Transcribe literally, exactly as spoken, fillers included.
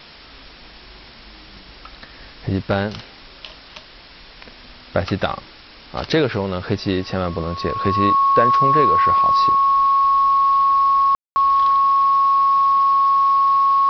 黑棋搬，白棋挡啊，这个时候呢，黑棋千万不能接，黑棋单冲这个是好棋。